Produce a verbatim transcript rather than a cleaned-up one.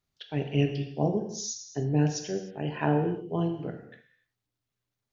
by Andy Wallace and mastered by Howie Weinberg.